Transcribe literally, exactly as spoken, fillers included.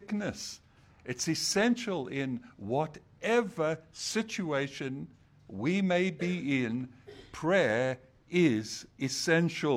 sickness. It's essential in whatever situation we may be in. Prayer is essential.